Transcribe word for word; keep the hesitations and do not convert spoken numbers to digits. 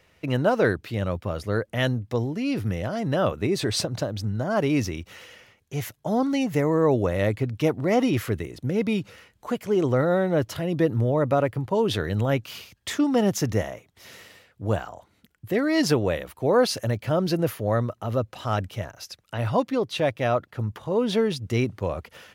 Another piano puzzler, and believe me, I know these are sometimes not easy. If only there were a way I could get ready for these, maybe quickly learn a tiny bit more about a composer in like two minutes a day. Well, there is a way, of course, and it comes in the form of a podcast. I hope you'll check out Composer's Datebook